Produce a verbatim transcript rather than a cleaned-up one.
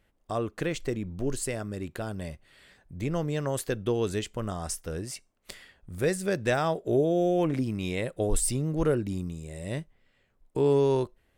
al creșterii bursei americane din o mie nouă sute douăzeci până astăzi, veți vedea o linie, o singură linie